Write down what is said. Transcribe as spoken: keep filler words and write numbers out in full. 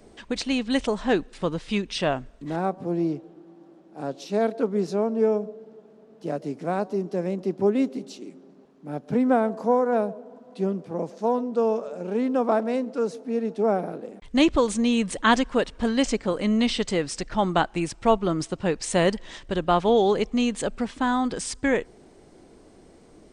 which leave little hope for the future. Napoli ha certo bisogno di adeguati interventi politici, ma prima ancora di un profondo rinnovamento spirituale. Naples needs adequate political initiatives to combat these problems, the Pope said, but above all, it needs a profound spirit